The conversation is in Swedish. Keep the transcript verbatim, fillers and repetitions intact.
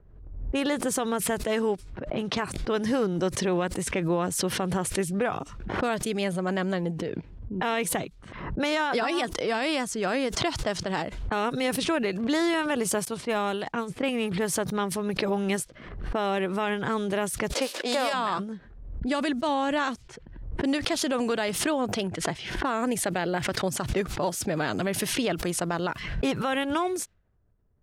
Det är lite som att sätta ihop en katt och en hund och tro att det ska gå så fantastiskt bra. För att gemensamma nämnaren är du. Ja, exakt. Men jag, jag, är helt, jag, är, alltså, jag är trött efter det här. Ja, men jag förstår det. Det blir ju en väldigt så här, social ansträngning, plus att man får mycket ångest för vad den andra ska tycka ja. om en. Jag vill bara att... För nu kanske de går därifrån och tänkte så här, fy fan Isabella, för att hon satte upp oss med varandra. Vad är det för fel på Isabella? I, var det någon